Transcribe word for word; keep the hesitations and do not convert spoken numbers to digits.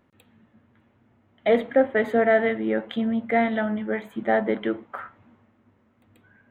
Es profesora de bioquímica en la Universidad de Duke.